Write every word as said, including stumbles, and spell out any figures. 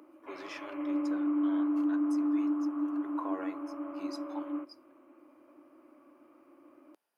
position data and activate the current gaze point.